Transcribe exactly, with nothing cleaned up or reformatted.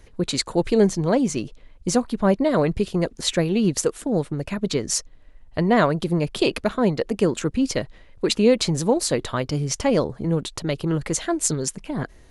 which is corpulent and lazy, is occupied now in picking up the stray leaves that fall from the cabbages, and now in giving a kick behind at the gilt repeater, which the urchins have also tied to his tail in order to make him look as handsome as the cat.